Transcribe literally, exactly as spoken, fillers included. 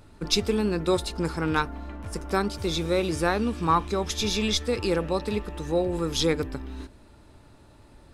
Значителен недостиг на храна. Сектантите живеели заедно в малки общи жилища и работели като волове в жегата.